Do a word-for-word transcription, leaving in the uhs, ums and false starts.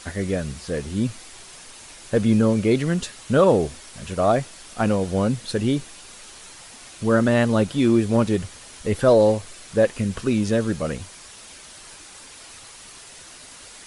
Back again, said he. Have you no engagement? No, answered I. I know of one, said he. Where a man like you is wanted, a fellow that can please everybody.